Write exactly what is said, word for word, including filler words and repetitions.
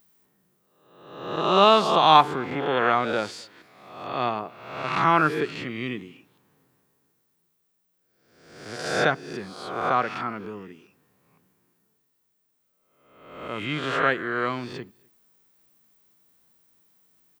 loves to offer people around us uh, a counterfeit community. Acceptance without accountability. Uh, you just write your own to